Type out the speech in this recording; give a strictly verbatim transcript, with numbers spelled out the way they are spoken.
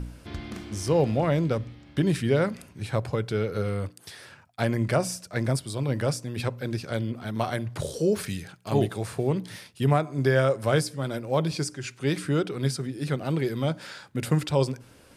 So, moin, da bin ich wieder. Ich habe heute äh, einen Gast, einen ganz besonderen Gast, nämlich ich habe endlich einen, einmal einen Profi am oh. Mikrofon. Jemanden, der weiß, wie man ein ordentliches Gespräch führt und nicht so wie ich und André immer mit fünftausend